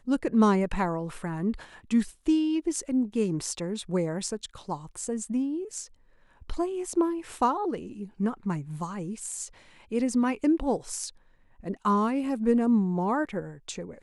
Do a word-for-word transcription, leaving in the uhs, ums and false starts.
Look at my apparel, friend. Do thieves and gamesters wear such cloths as these? Play is my folly, not my vice. It is my impulse, and I have been a martyr to it.